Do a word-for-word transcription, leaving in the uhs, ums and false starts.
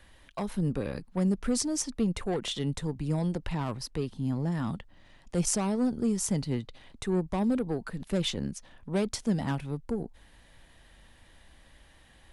Offenburg, when the prisoners had been tortured until beyond the power of speaking aloud, they silently assented to abominable confessions read to them out of a book.